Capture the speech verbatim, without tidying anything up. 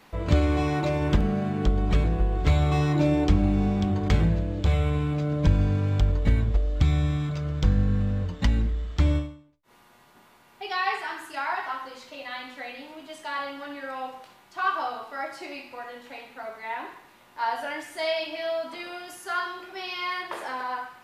two-week board and train program. Uh, as I was saying, he'll do some commands, uh,